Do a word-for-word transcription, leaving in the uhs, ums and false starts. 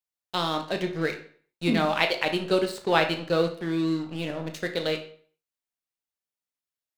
um, a degree. You know, I, I didn't go to school. I didn't go through, you know, matriculate